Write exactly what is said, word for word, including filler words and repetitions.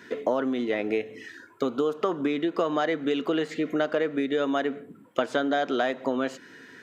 और मिल जाएंगे। तो दोस्तों वीडियो को हमारी बिल्कुल स्किप ना करें, वीडियो हमारी पसंद आए तो लाइक कमेंट